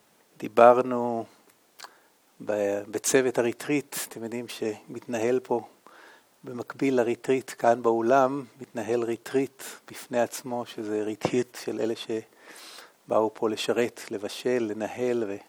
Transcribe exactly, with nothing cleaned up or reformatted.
דיברנו בצוות הריטריט, אתם יודעים שמתנהל פה במקביל לריטריט כאן באולם, מתנהל ריטריט בפני עצמו, שזה ריטריט של אלה שבאו פה לשרת, לבשל, לנהל